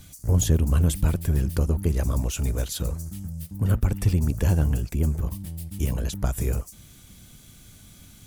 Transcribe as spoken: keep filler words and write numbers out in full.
Un ser humano es parte del todo que llamamos universo, una parte limitada en el tiempo y en el espacio.